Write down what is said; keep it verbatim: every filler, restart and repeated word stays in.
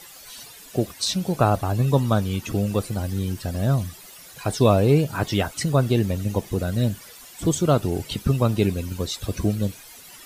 꼭 친구가 많은 것만이 좋은 것은 아니잖아요. 다수와의 아주 얕은 관계를 맺는 것보다는 소수라도 깊은 관계를 맺는 것이 더 좋은 면,